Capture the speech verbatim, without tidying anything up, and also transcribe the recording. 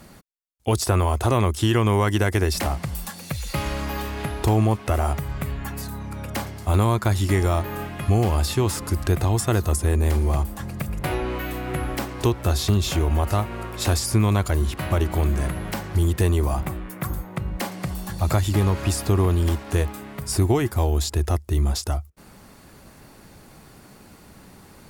落ちたのはただの黄色の上着だけでした。と思ったら、あの赤ひげがもう足をすくって倒された青年は、取った紳士をまた車室の中に引っ張り込んで、右手には赤ひげのピストルを握ってすごい顔をして立っていました。